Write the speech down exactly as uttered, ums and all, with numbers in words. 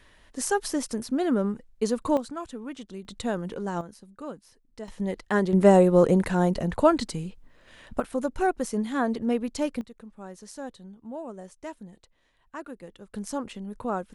The subsistence minimum is of course not a rigidly determined allowance of goods, definite and invariable in kind and quantity, but for the purpose in hand it may be taken to comprise a certain, more or less definite, aggregate of consumption required for